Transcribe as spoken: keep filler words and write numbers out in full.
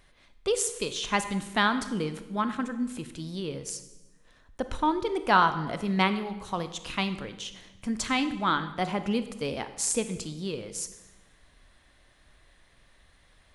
This fish has been found to live one hundred fifty years. The pond in the garden of Emmanuel College, Cambridge, contained one that had lived there seventy years.